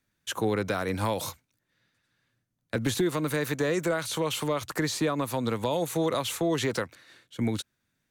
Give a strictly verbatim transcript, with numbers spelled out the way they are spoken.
scoren daarin hoog. Het bestuur van de V V D draagt zoals verwacht Christiane van der Wal voor als voorzitter. Ze moet